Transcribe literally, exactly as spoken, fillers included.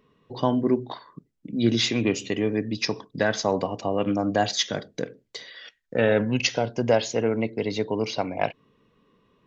Okan Buruk gelişim gösteriyor ve birçok ders aldı, hatalarından ders çıkarttı. Ee, bu çıkarttığı derslere örnek verecek olursam eğer,